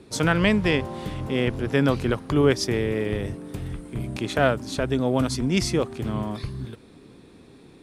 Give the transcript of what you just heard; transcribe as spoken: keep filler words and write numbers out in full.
Personalmente eh, pretendo que los clubes, eh, que ya, ya tengo buenos indicios, que no...